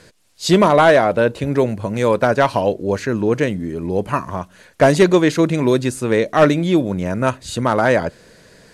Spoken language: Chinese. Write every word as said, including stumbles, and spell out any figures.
喜马拉雅的听众朋友大家好，我是罗振宇罗胖哈，感谢各位收听逻辑思维。二零一五年呢，喜马拉雅